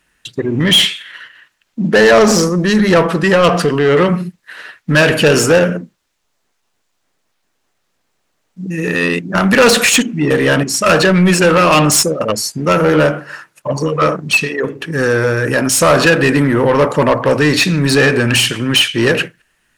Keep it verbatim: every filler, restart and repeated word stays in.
Getirilmiş. Beyaz bir yapı diye hatırlıyorum. Merkezde. Ee, yani biraz küçük bir yer, yani sadece müze ve anısı arasında, öyle fazla da bir şey yok. Ee, yani sadece dediğim gibi orada konakladığı için müzeye dönüştürülmüş bir yer.